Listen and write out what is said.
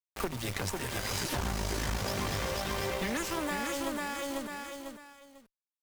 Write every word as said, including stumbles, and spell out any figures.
Olivier Castel. Le journal. Le journal.